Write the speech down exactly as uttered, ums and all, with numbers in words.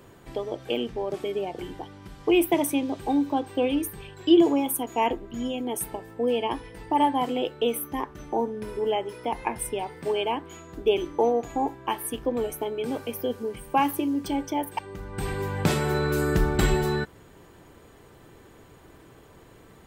todo el borde de arriba. Voy a estar haciendo un cut crease y lo voy a sacar bien hasta afuera para darle esta onduladita hacia afuera del ojo, así como lo están viendo. Esto es muy fácil, muchachas.